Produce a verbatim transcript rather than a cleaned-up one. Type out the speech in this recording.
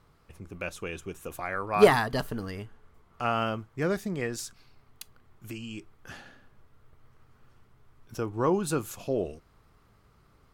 I think the best way is with the fire rod. Yeah, definitely. Um, the other thing is the the rows of hole